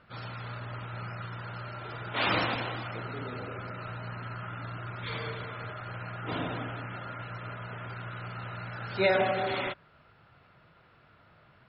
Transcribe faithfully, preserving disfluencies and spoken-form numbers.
Siap.